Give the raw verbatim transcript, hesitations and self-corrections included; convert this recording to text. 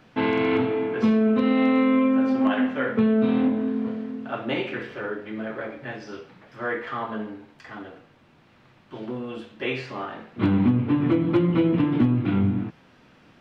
This, that's a minor third. A major third you might recognize as a very common kind of blues bass line.